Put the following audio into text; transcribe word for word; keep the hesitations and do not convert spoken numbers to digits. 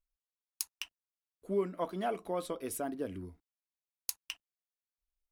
Kuon ok nyal koso e sand jaluo.